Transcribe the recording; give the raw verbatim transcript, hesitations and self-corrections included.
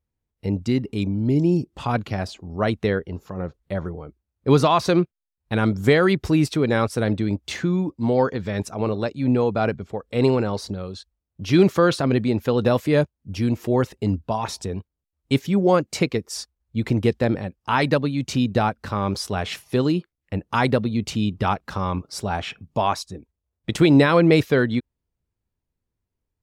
and did a mini podcast right there in front of everyone. It was awesome. And I'm very pleased to announce that I'm doing two more events. I want to let you know about it before anyone else knows. June first, I'm going to be in Philadelphia. June fourth in Boston. If you want tickets, you can get them at iwt.com slash Philly and iwt.com slash Boston. Between now and May third, you